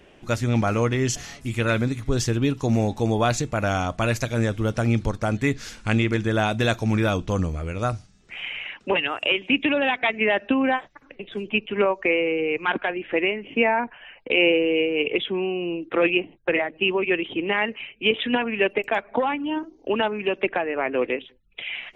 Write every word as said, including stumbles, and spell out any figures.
educación en valores y que realmente que puede servir como, como base para, para esta candidatura tan importante a nivel de la, de la comunidad autónoma, ¿verdad? Bueno, el título de la candidatura es un título que marca diferencia, eh, es un proyecto creativo y original y es una biblioteca Coaña, una biblioteca de valores.